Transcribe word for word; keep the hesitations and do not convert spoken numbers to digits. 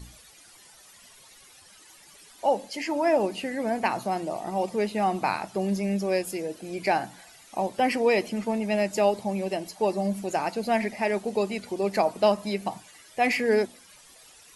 哦，其实我也有去日本的打算的，然后我特别希望把东京作为自己的第一站。哦，但是我也听说那边的交通有点错综复杂，就算是开着 Google 地图都找不到地方。但是